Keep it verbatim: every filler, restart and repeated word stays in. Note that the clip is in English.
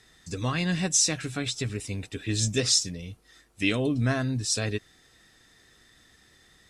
The miner had sacrificed everything to his destiny. The old man decided